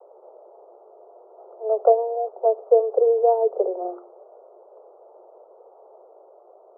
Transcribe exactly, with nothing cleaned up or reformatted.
Ну, конечно, всем приятельно.